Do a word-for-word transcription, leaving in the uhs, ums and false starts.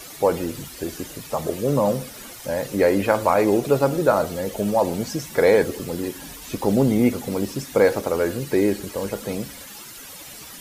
pode, não sei se isso está bom ou não, né? E aí já vai outras habilidades, né? Como o aluno se escreve, como ele se comunica, como ele se expressa através de um texto, então já tem